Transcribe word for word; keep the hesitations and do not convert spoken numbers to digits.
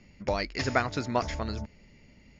bike is about as much fun as